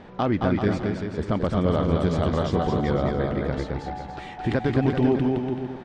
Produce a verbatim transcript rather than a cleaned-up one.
habitantes están pasando las noches al raso por miedo a las réplicas. Fíjate cómo tú